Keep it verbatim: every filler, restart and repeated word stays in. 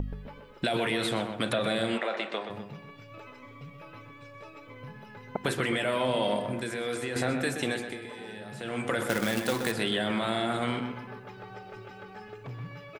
Laborioso, me tardé un ratito. Pues primero, desde dos días antes tienes que hacer un prefermento que se llama